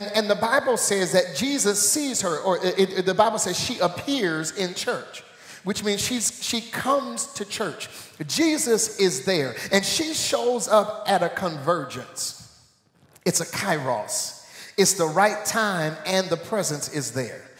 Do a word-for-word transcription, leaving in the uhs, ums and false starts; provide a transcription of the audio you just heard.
And the Bible says that Jesus sees her, or it, it, the Bible says she appears in church, which means she's, she comes to church. Jesus is there, and she shows up at a convergence. It's a kairos. It's the right time, and the presence is there.